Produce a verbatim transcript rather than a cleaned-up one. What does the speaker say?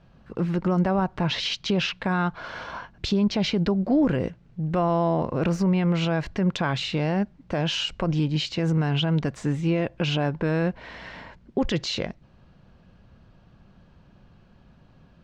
wyglądała ta ścieżka pięcia się do góry, bo rozumiem, że w tym czasie też podjęliście z mężem decyzję, żeby uczyć się.